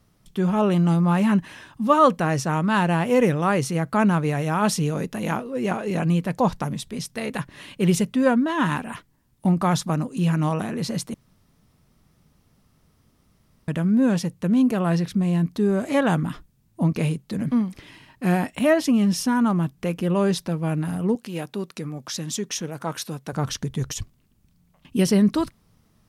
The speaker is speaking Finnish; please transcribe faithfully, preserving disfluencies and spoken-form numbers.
pystyy hallinnoimaan ihan valtaisaa määrää erilaisia kanavia ja asioita ja, ja, ja niitä kohtaamispisteitä. Eli se työmäärä on kasvanut ihan oleellisesti. Myös, että minkälaiseksi meidän työelämä on kehittynyt. Mm. Helsingin Sanomat teki loistavan lukijatutkimuksen syksyllä kaksituhattakaksikymmentäyksi. Ja sen tut-